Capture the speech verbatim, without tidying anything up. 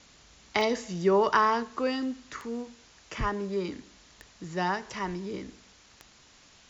If you are going to canyon, the canyon